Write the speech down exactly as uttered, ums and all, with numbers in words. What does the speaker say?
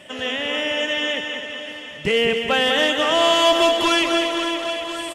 दे पैगाम कोई